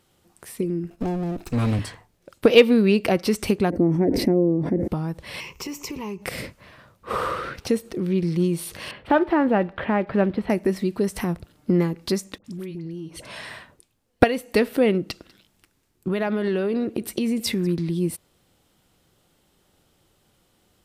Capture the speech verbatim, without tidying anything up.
moment. Moment. But every week, I just take like a hot shower, hot bath, just to like, just release. Sometimes I'd cry because I'm just like, this week was tough. Nah, just release. But it's different. When I'm alone, it's easy to release.